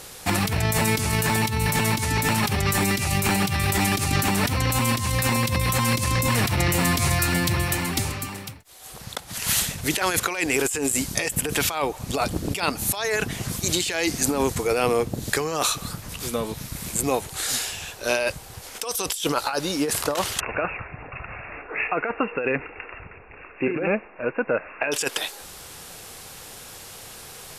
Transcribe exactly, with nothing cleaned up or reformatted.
Witamy w kolejnej recenzji S D T V dla Gunfire i dzisiaj znowu pogadamy o kołach. Znowu. Znowu. E, to co trzyma Adi jest to... Pokaż. A K sto cztery. Firmy L C T. L C T.